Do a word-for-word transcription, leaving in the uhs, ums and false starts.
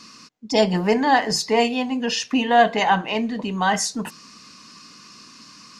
Der Gewinner ist derjenige Spieler, der am Ende die meisten